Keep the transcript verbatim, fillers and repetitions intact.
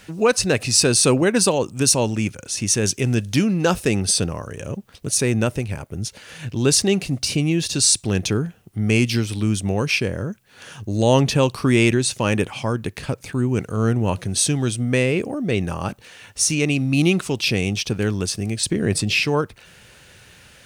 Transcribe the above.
What's next? He says, so where does all this all leave us? He says, in the do nothing scenario, let's say nothing happens, listening continues to splinter, majors lose more share, long tail creators find it hard to cut through and earn, while consumers may or may not see any meaningful change to their listening experience. In short,